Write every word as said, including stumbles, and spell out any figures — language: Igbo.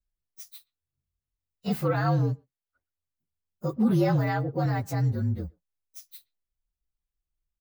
Ifuru anwụ. Okpuru ya nwere akwụkwọ na-acha ndụ ndụ.